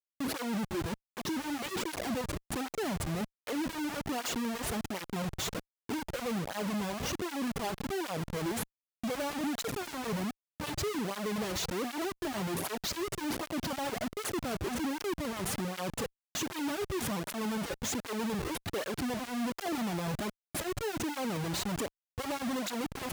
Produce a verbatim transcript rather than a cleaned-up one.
Aydınlanmış ülkeleri takip eden polis, dolandırıcı sanıların Pençe Yuvarlı'nın açtığı Burak Mahallesi Şehit Mustafa Kemal Atatürk üzerinde operasyonu yaptı. Şüpheliler gözaltılığında şüphelinin üst ve otomobilindeki aramalardan sayfa yatırılan alınmıştı. Dolandırıcılık